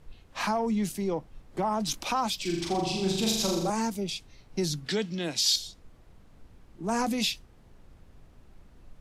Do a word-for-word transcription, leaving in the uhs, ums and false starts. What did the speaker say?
how you feel. God's posture towards you is just to lavish his goodness. Lavish